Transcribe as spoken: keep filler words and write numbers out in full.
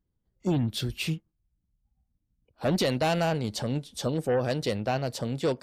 运出去。很简单啊，你成成佛很简单啊，成就